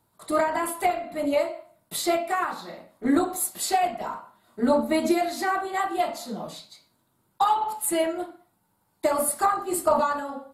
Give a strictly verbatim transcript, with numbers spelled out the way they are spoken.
która następnie przekaże lub sprzeda lub wydzierżawi na wieczność obcym tę skonfiskowaną